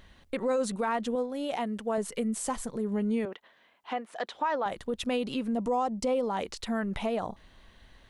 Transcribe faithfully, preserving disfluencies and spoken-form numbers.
It rose gradually and was incessantly renewed, hence a twilight which made even the broad daylight turn pale.